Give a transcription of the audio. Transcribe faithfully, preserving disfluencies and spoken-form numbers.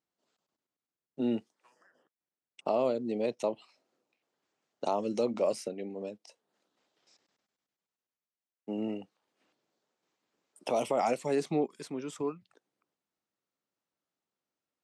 إمم. آه يا ابني مات طبعًا. ده عامل ضجّة أصلًا يوم ما مات. إمم. طب عارف عارف واحد اسمه اسمه Juice WRLD؟